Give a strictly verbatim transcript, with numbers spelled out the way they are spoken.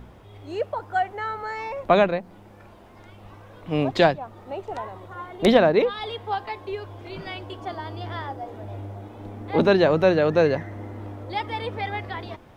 ये पकड़ना मैं पकड़ रहे हम्म चल नहीं चलाना नहीं चला रही खाली पॉकेट ड्यूक तीन सौ नब्बे चलाने आ गई उतर जा उतर जा उतर जा ले तेरी फेवरेट गाड़ी